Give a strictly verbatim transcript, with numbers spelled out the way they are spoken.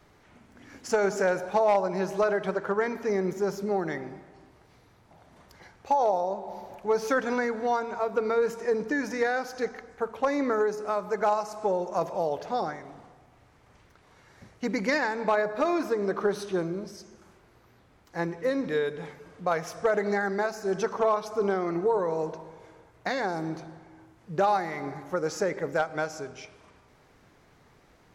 So says Paul in his letter to the Corinthians this morning. Paul was certainly one of the most enthusiastic proclaimers of the gospel of all time. He began by opposing the Christians and ended by spreading their message across the known world and dying for the sake of that message.